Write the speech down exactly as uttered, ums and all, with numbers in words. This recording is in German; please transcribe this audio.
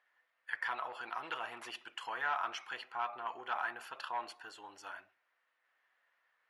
Er kann auch in anderer Hinsicht Betreuer, Ansprechpartner oder eine Vertrauensperson sein.